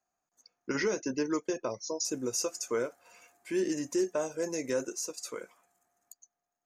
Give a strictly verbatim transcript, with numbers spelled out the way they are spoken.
Le jeu a été développé par Sensible Software puis édité par Renegade Software.